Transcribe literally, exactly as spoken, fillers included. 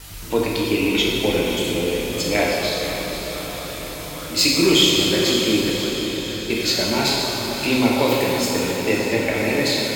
Πότε και είχε λήξει ο πόλεμος του Νότου της Γάζας. Οι συγκρούσεις μεταξύ του Ισραήλ και της Χαμάς κλιμακώθηκαν τις τελευταίες δέκα μέρες